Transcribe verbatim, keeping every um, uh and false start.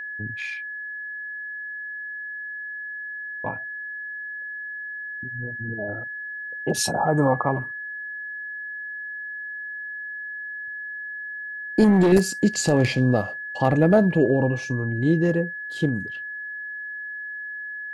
ماشي. طيب. اسأل hadi bakalım. İngiliz İç Savaşı'nda parlamento ordusunun lideri kimdir?